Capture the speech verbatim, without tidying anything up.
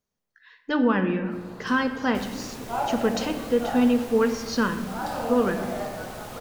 The warrior, Kai pledges to protect the twenty-fourth sun, Roran.